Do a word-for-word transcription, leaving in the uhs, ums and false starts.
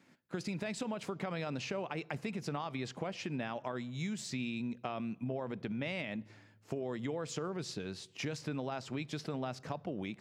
Christine, thanks so much for coming on the show. I, I think it's an obvious question now. Are you seeing um, more of a demand for your services just in the last week, just in the last couple weeks,